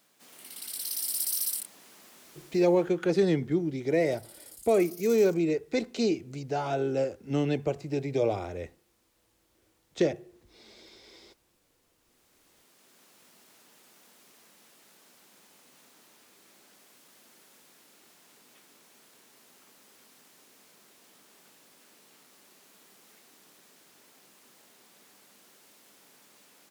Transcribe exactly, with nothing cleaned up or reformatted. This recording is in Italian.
Ti dà qualche occasione in più, ti crea. Poi io voglio capire perché Vidal non è partito titolare. Cioè,